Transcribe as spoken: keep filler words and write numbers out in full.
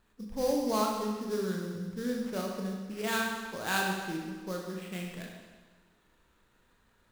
The Pole walked into the room and threw himself in a theatrical attitude before Grushenka.